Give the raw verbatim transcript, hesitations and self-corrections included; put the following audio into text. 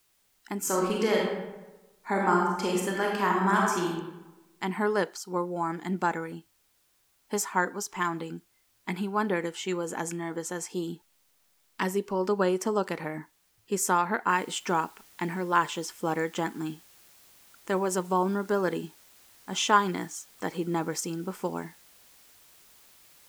And so he did. Her mouth tasted like chamomile tea, and her lips were warm and buttery. His heart was pounding, and he wondered if she was as nervous as he. As he pulled away to look at her, he saw her eyes drop and her lashes flutter gently. There was a vulnerability, a shyness that he'd never seen before.